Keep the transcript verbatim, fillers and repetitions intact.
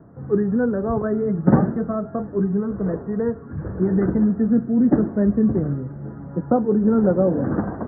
Original लगा हुआ है, ये एग्जॉस्ट के साथ सब ओरिजिनल कनेक्टेड है। ये देखें नीचे से पूरी सस्पेंशन चेंज है, ये सब ओरिजिनल लगा हुआ है।